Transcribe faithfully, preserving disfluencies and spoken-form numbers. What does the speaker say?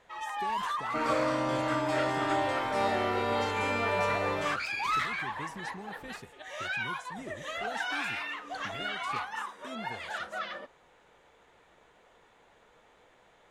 Stamps dot com. To make your business more efficient, which makes you less busy. Mail checks, invoices.